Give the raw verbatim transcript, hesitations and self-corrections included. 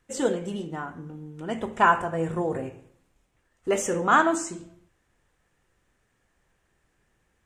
L'azione divina non è toccata da errore, l'essere umano sì.